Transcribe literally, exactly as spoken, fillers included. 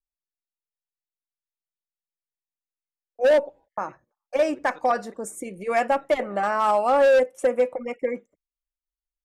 Opa! Eita, Código Civil, é da penal. Olha, pra você ver como é que eu